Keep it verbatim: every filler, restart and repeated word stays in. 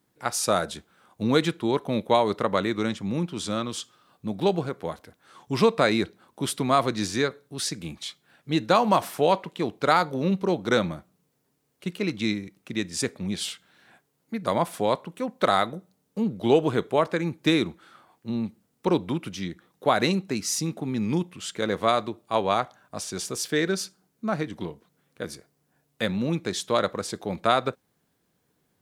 Assad, um editor com o qual eu trabalhei durante muitos anos no Globo Repórter. O Jotair costumava dizer o seguinte: me dá uma foto que eu trago um programa. O que, que ele de, queria dizer com isso? Me dá uma foto que eu trago um Globo Repórter inteiro, um produto de quarenta e cinco minutos que é levado ao ar às sextas-feiras na Rede Globo. Quer dizer, é muita história para ser contada